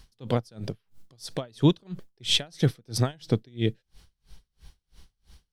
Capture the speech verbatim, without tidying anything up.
сто процентов. Просыпаясь утром, ты счастлив, и ты знаешь, что ты